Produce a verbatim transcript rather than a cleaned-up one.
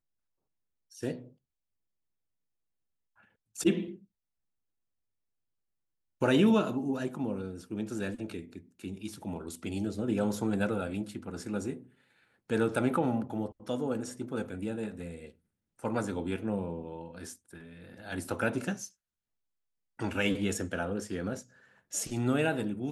Sí, sí, por ahí hubo, hubo- hay como los descubrimientos de alguien que, que, que hizo como los pininos, ¿no? Digamos un Leonardo da Vinci, por decirlo así. Pero también como, como todo en ese tiempo dependía de, de formas de gobierno este, aristocráticas, reyes, emperadores y demás. Si no era del